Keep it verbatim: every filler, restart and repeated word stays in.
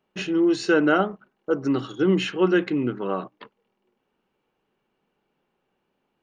n wussan-a ad nexdem ccɣel akken nebɣa.